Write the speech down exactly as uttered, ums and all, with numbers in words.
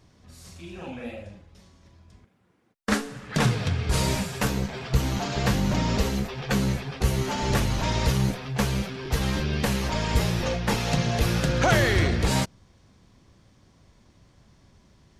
Mosquito Man.